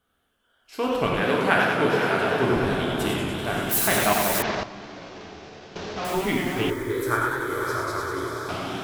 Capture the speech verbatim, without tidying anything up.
说屯来都看，或许大家不能理解，但以菜刀，刀具可以配菜，有小小的